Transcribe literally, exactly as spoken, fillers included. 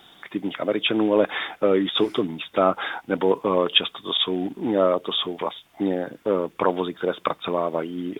aktivních Američanů, ale jsou to místa, nebo často to jsou, to jsou vlastně provozy, které zpracovávají